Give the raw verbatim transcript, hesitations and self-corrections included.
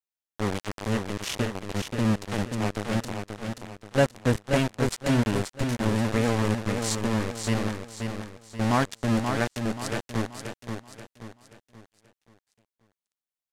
March